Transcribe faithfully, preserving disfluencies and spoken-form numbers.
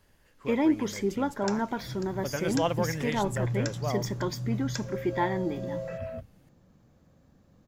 Era impossible que una persona decent visquera al carrer sense que els pillos s'aprofitaren d'ella.